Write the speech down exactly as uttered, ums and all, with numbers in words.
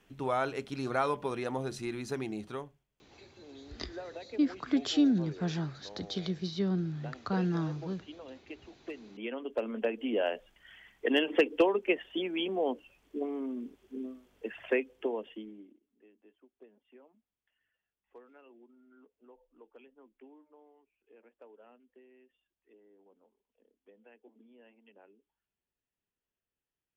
И включи мне, пожалуйста, телевизионные каналы. Fueron algunos locales nocturnos, eh, restaurantes, eh, bueno, eh, venta de comida en general.